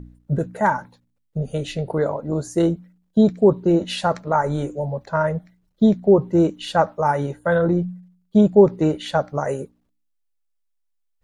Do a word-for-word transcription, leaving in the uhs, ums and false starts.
The cat. In Haitian Creole, you will say ki kote chat la ye one more time. Ki kote chat la ye. Finally, ki kote chat la ye.